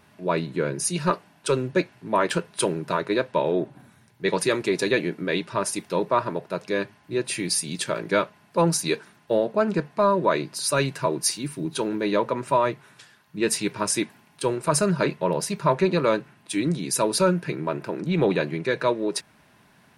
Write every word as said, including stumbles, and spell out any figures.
為楊斯克進逼邁出重大嘅一步。美國之音記者一月尾拍攝到巴赫穆特嘅呢一處市場嘅，當時俄軍嘅包圍勢頭似乎仲未有咁快。呢一次拍攝仲發生喺俄羅斯炮擊一輛轉移受傷平民同醫務人員嘅救護車。